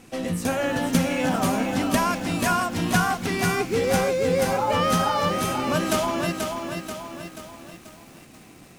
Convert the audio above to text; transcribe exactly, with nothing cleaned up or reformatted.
It's hurting me on. You knock me off my feet. My lonely, lonely, lonely, lonely.